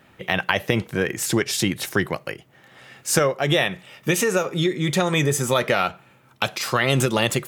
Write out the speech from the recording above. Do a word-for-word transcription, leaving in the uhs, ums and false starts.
and I think they switch seats frequently. So again, this is a you you telling me this is like a a transatlantic